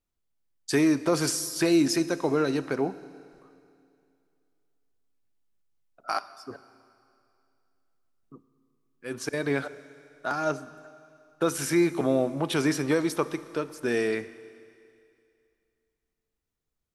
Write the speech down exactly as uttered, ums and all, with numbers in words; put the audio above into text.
Sí, entonces, sí, sí, Taco Bell allá en Perú. Ah, sí, en serio. Ah, entonces sí, como muchos dicen, yo he visto TikToks de